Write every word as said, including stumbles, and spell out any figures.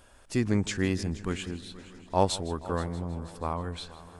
Seedling trees and bushes also were growing among the flowers.